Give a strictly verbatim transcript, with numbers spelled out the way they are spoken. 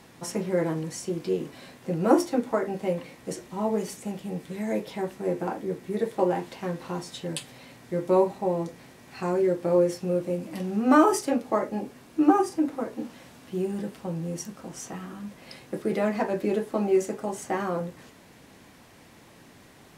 Also hear it on the C D. The most important thing is always thinking very carefully about your beautiful left hand posture, your bow hold, how your bow is moving, and most important, most important, beautiful musical sound. If we don't have a beautiful musical sound,